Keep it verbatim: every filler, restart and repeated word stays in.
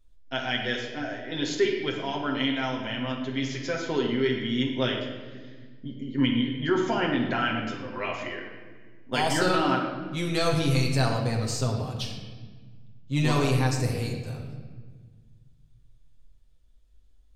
I, I guess uh, in a state with Auburn and Alabama, to be successful at U A B, like, I mean, you're finding diamonds in the rough here. Like, also, you're not. You know he hates Alabama so much. You know he has to hate them.